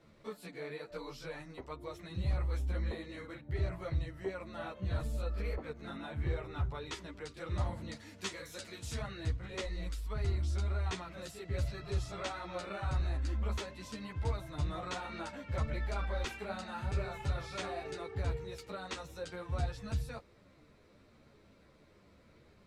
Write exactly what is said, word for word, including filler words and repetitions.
Тут сигареты уже не подвластны нервы, стремлению быть первым неверно отнесся трепетно, наверное. Поличный предтерновник, ты как заключенный пленник в своих же рамах, на себе следы, шрамы, раны. Бросать еще не поздно, но рано. Капли капают с крана, раздражает, но как ни странно забиваешь на все.